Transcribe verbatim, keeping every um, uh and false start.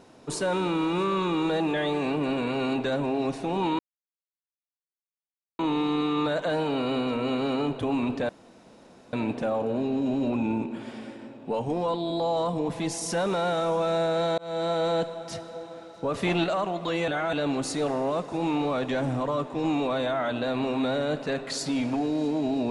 مسمى عنده ثم أنتم تمترون وهو الله في السماوات وفي الأرض يعلم سركم وجهركم ويعلم ما تكسبون.